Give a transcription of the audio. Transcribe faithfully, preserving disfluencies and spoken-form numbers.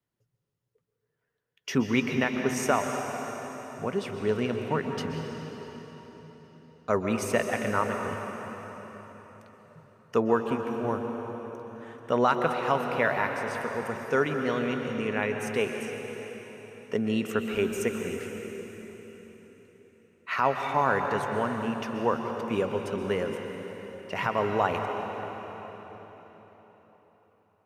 To reconnect with self. What is really important to me? A reset economically. The working poor. The lack of health care access for over thirty million in the United States. The need for paid sick leave. How hard does one need to work to be able to live, to have a life